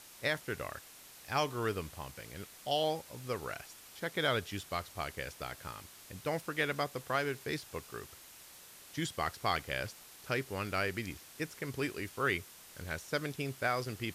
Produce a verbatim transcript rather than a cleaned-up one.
After Dark, Algorithm Pumping, and all of the rest. Check it out at juicebox podcast dot com. And don't forget about the private Facebook group. Juicebox Podcast, Type one Diabetes. It's completely free and has seventeen thousand people